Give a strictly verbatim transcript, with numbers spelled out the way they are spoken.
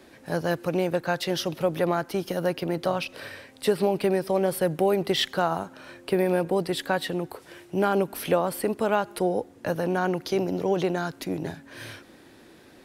edhe për neve ka qenë shumë problematike edhe kemi dash, gjithmonë kemi thonë se bojmë diçka, kemi me bo diçka që nuk, na nuk flasim për ato edhe na nuk kemi në rolin e atyne.